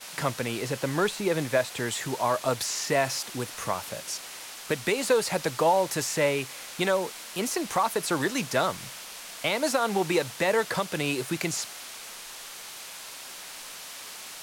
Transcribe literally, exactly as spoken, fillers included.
company is at the mercy of investors who are obsessed with profits. But Bezos had the gall to say, you know, instant profits are really dumb. Amazon will be a better company if we can...